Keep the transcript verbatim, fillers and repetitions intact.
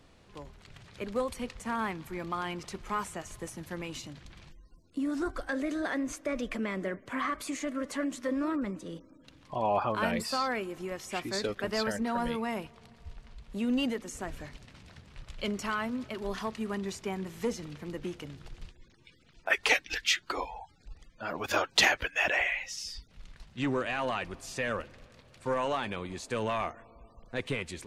It will take time for your mind to process this information. You look a little unsteady, Commander. Perhaps you should return to the Normandy. Oh, how nice. I'm sorry if you have suffered, so but there was no other way. You needed the cipher. In time, it will help you understand the vision from the beacon. I can't let you go. Not without tapping that ass. You were allied with Saren. For all I know, you still are. I can't just